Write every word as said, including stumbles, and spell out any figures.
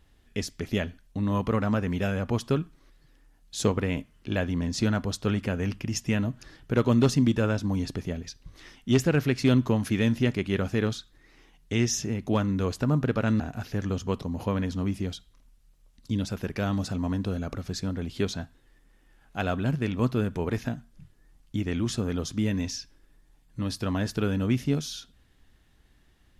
especial, un nuevo programa de Mirada de Apóstol sobre la dimensión apostólica del cristiano, pero con dos invitadas muy especiales. Y esta reflexión, confidencia que quiero haceros, es eh, cuando estaban preparando a hacer los votos como jóvenes novicios y nos acercábamos al momento de la profesión religiosa. Al hablar del voto de pobreza y del uso de los bienes, nuestro maestro de novicios